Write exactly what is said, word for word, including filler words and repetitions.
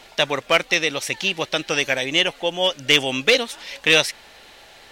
por parte de los equipos, tanto de carabineros como de bomberos, creo